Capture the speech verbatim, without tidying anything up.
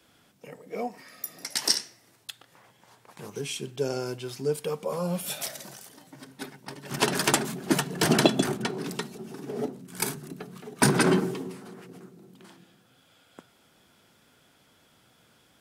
There we go. Now this should uh, just lift up off.